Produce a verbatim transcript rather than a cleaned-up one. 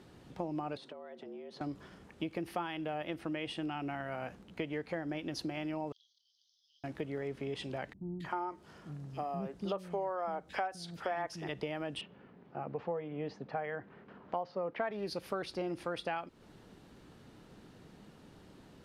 pull them out of storage and use them. You can find uh, information on our uh, Goodyear Care and Maintenance Manual on Goodyear Aviation dot com. Uh, look for uh, cuts, cracks, and damage uh, before you use the tire. Also, try to use a first in, first out